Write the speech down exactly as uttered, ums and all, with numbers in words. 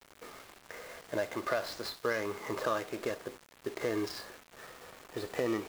and I compressed the spring until I could get the, the pins. There's a pin in